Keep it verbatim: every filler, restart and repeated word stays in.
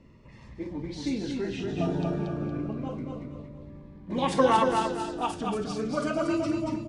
It will be seen as ritual. Blot her out afterwards, whatever means you want.